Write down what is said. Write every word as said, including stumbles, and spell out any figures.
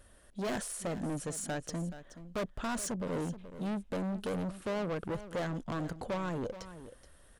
Yes, said Missus Sutton, but possibly you've been getting forward with them on the quiet.